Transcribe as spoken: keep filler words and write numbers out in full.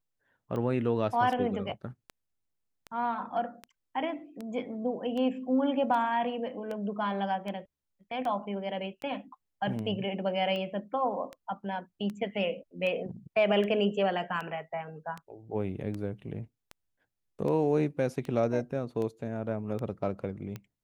और वही लोग आसपास और घूम रहे होते हैं। हाँ और अरे ज, दु, ये स्कूल के बाहर ही वो लोग दुकान लगा के रखते हैं, टॉफी वगैरह बेचते हैं और हम्म। सिगरेट वगैरह ये सब तो अपना पीछे से टेबल के नीचे वाला काम रहता है उनका। वही एग्जैक्टली exactly। तो वही पैसे खिला देते हैं और सोचते हैं यार हमने सरकार खरीद ली।